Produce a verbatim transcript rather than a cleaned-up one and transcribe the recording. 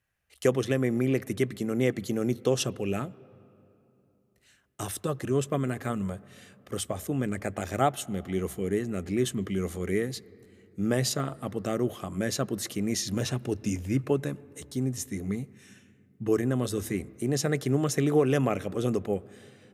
Και όπως λέμε, η μη λεκτική επικοινωνία επικοινωνεί τόσα πολλά. Αυτό ακριβώς πάμε να κάνουμε. Προσπαθούμε να καταγράψουμε πληροφορίες, να αντλήσουμε πληροφορίες μέσα από τα ρούχα, μέσα από τις κινήσεις, μέσα από οτιδήποτε εκείνη τη στιγμή μπορεί να μας δοθεί. Είναι σαν να κινούμαστε λίγο λέμαργα, πώς να το πω.